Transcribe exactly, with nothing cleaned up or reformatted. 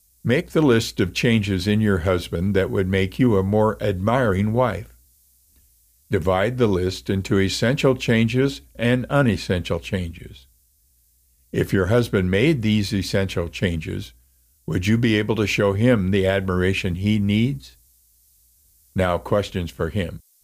Make the list of changes in your husband that would make you a more admiring wife. Divide the list into essential changes and unessential changes. If your husband made these essential changes, would you be able to show him the admiration he needs? Now, questions for him.